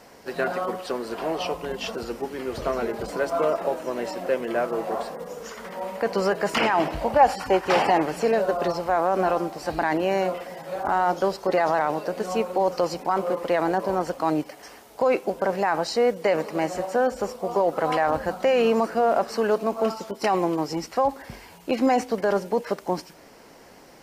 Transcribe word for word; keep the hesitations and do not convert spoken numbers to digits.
антикорупционен закон, защото иначе ще загубим и останалите средства от дванайсетте милиарда от Брюксел. Като закъсняло, кога се сети Асен Василев да призовава Народното събрание а, да ускорява работата си по този план при приемането на законите? Кой управляваше девет месеца, с кого управляваха те и имаха абсолютно конституционно мнозинство и вместо да разбутват конституцията,